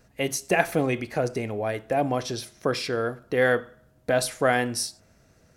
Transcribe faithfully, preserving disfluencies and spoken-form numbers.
It's definitely because Dana White. That much is for sure. They're best friends.